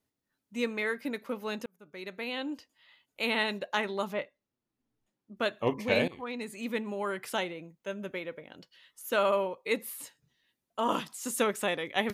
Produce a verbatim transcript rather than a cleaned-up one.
the American equivalent of the Beta Band, and I love it. But okay. Wavecoin is even more exciting than the Beta Band. So it's, oh, it's just so exciting. I have